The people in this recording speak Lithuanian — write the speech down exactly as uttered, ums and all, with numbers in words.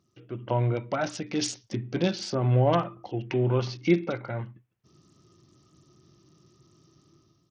Tongą pasiekė stipri Samoa kultūros įtaka.